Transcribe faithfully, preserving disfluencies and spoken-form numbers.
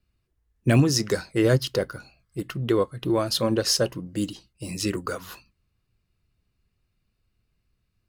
Namuziga eya kitaka etudde wakati wa nsonda ssatu bbiri enzirugavu.